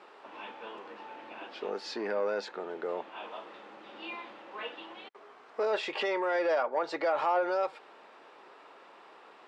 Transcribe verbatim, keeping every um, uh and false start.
So let's see how that's going to go. Well, she came right out. Once it got hot enough,